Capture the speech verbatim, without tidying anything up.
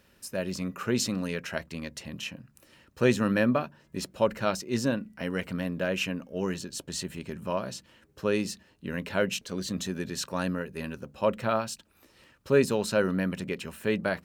that is increasingly attracting attention. Please remember, this podcast isn't a recommendation or is it specific advice. Please, you're encouraged to listen to the disclaimer at the end of the podcast. Please also remember to get your feedback